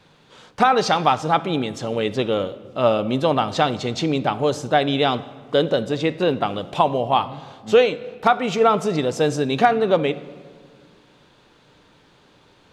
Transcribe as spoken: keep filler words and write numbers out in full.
他的想法是他避免成为这个呃民众党像以前亲民党或者时代力量等等这些政党的泡沫化，所以他必须让自己的声势，你看那个美。